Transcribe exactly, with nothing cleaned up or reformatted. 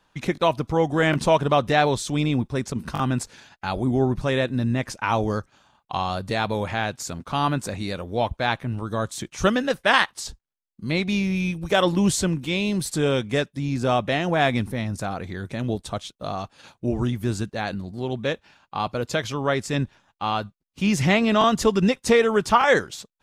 We kicked off the program talking about Dabo Swinney. We played some comments. Uh, we will replay that in the next hour. Uh, Dabo had some comments that he had to walk back in regards to trimming the fats. Maybe we got to lose some games to get these uh, bandwagon fans out of here. Again, we'll touch, uh, we'll revisit that in a little bit. Uh, but a texter writes in, uh, he's hanging on till the Nick Tater retires.